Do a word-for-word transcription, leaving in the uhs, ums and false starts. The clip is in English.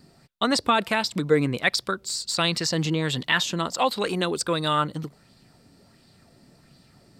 On this podcast, we bring in the experts, scientists, engineers, and astronauts, all to let you know what's going on in the